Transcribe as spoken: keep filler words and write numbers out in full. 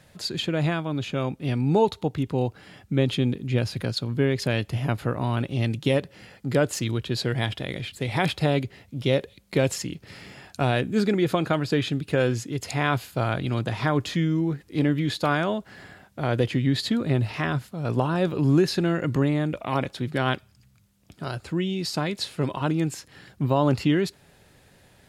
should I have on the show? And multiple people mentioned Jessica, so I'm very excited to have her on and get gutsy, which is her hashtag. I should say hashtag get gutsy. Uh, this is going to be a fun conversation because it's half, uh, you know, the how-to interview style uh, that you're used to, and half uh, live listener brand audits. We've got uh, three sites from audience volunteers.